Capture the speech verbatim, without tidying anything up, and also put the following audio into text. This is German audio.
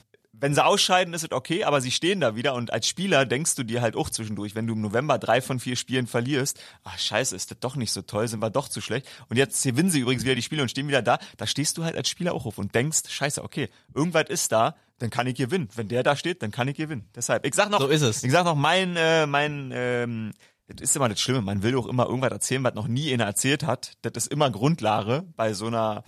wenn sie ausscheiden, ist es okay, aber sie stehen da wieder und als Spieler denkst du dir halt auch zwischendurch, wenn du im November drei von vier Spielen verlierst, ach scheiße, ist das doch nicht so toll, sind wir doch zu schlecht und jetzt gewinnen sie übrigens wieder die Spiele und stehen wieder da, da stehst du halt als Spieler auch auf und denkst, scheiße, okay, irgendwas ist da, dann kann ich gewinnen. Wenn der da steht, dann kann ich gewinnen. Deshalb, ich sag noch, so ist es. Ich sag noch, mein, äh, mein, ähm, das ist immer das Schlimme, man will doch immer irgendwas erzählen, was noch nie einer erzählt hat, das ist immer Grundlage bei so einer